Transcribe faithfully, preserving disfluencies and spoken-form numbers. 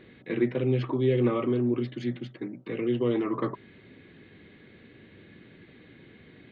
Herritarren eskubideak nabarmen murriztu zituzten terrorismoaren aurkako